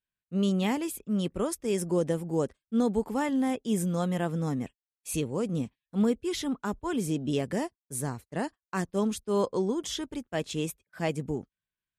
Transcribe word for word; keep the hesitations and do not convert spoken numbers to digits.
Менялись не просто из года в год, но буквально из номера в номер. Сегодня мы пишем о пользе бега, завтра — о том, что лучше предпочесть ходьбу.